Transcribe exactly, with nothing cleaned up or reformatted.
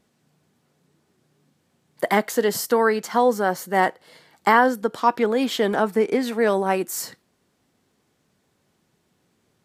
The Exodus story tells us that as the population of the Israelites